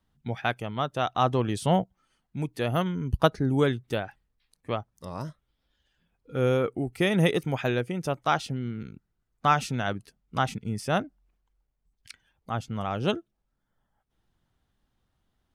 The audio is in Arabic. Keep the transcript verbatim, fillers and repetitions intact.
محاكمه تاع ادوليسون متهم بقتل الوالد تاعه كوا اه أه وكاين هيئه محلفين تاع اثناش اثناش عبد اثناش انسان اثناش راجل